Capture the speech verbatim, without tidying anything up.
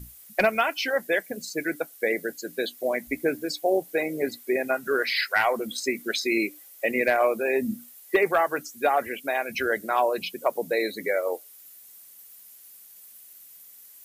And I'm not sure if they're considered the favorites at this point, because this whole thing has been under a shroud of secrecy. And, you know, the Dave Roberts, the Dodgers manager, acknowledged a couple days ago